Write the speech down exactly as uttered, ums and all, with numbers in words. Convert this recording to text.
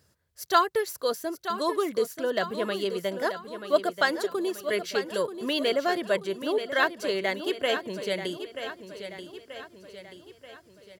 Starters కోసం, Google డిస్క్లో లభ్యమయ్యే విధంగా ఒక పంచుకునే స్ప్రెడ్షీట్లో మీ నెలవారీ బడ్జెట్ను ట్రాక్ చేయడానికి ప్రయత్నించండి.